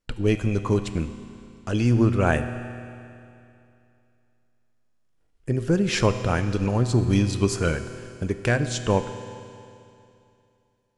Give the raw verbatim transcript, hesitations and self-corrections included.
To awaken the coachman, Ali will ride. In a very short time, the noise of wheels was heard, and the carriage stopped.